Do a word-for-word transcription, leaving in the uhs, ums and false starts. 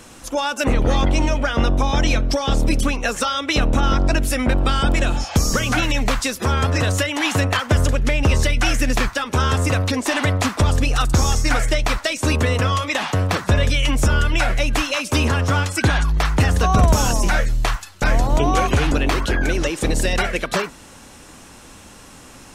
Squads in here walking around the party, a cross between a zombie apocalypse and Bobby the brain healing, which is probably the same reason I wrestle with mania shadies in this bitch. I'm posse up. Consider it to cost me a costly mistake if they sleeping on me. The better get insomnia, A D H D, hydroxy cut, pass the posse. In A A with a nick kick melee, finna set it like I played.